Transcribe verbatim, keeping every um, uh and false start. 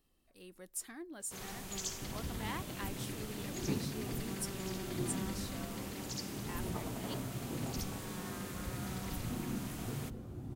A return listener. Welcome back. I truly appreciate you tuning into the show after me.